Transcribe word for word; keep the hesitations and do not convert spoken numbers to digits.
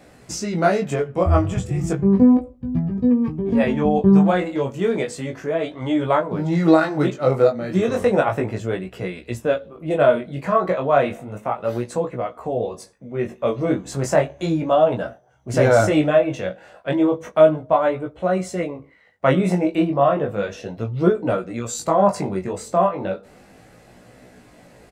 C major, but I'm just, it's a... Yeah, you're, the way that you're viewing it, so you create new language. New language the, over that major The chord. Other thing that I think is really key is that, you know, you can't get away from the fact that we're talking about chords with a root. So we say E minor, we say yeah. C major, and, you, and by replacing, by using the E minor version, the root note that you're starting with, your starting note,